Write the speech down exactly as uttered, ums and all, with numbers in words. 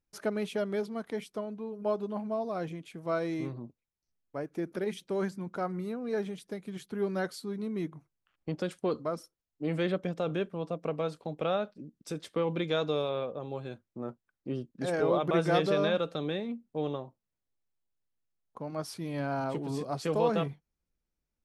basicamente é a mesma questão do modo normal lá. A gente vai, Uhum. vai ter três torres no caminho e a gente tem que destruir o nexo inimigo. Então, tipo, Bas- em vez de apertar B pra voltar pra base e comprar, você, tipo, é obrigado a, a morrer, né? E, e, É, tipo, a base obrigado a... regenera também ou não? Como assim? A, Tipo, o- se, se as eu voltar. torres?